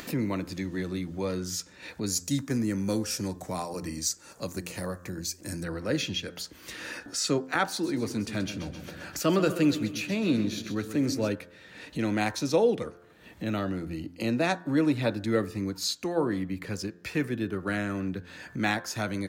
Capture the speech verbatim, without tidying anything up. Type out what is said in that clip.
thing we wanted to do really was was deepen the emotional qualities of the characters and their relationships. So absolutely was intentional. Some of the things we changed were things like, you know, Max is older in our movie. And that really had to do everything with story because it pivoted around Max having a